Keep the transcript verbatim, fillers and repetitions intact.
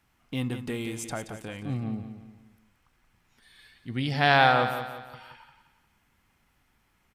end of days type of thing. Mm-hmm. We have